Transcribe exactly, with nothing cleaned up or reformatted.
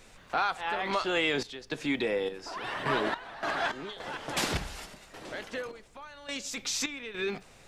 After Actually, it was just a few days. Until we finally succeeded in